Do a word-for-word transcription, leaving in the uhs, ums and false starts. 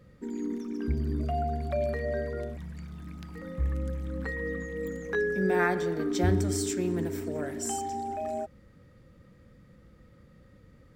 Imagine a gentle stream in a forest.